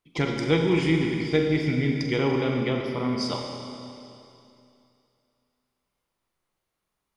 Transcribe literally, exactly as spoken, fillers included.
Yekker-d d agujil deg tallit-nni n tegrawla mgal Fransa.